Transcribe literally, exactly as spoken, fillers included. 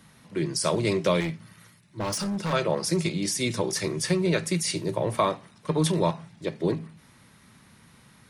聯手應對。麻生太郎星期二試圖澄清一日之前嘅講法，佢補充話日本